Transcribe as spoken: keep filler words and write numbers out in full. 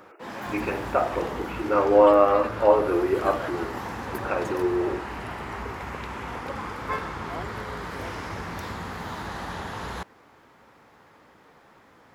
We can start from Okinawa all the way up to Hokkaido.